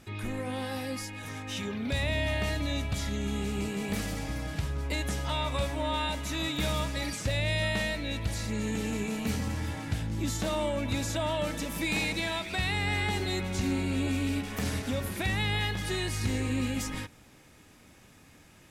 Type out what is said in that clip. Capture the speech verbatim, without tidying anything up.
Christ, humanity, it's au revoir to your insanity. You sold your soul to feed your vanity, your fantasies.